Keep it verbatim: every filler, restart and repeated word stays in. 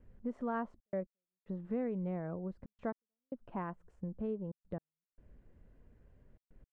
This last barricade, which was very narrow, was constructed of casks and paving stones.